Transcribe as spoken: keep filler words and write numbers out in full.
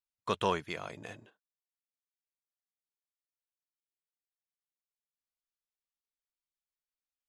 Mikko Toiviainen.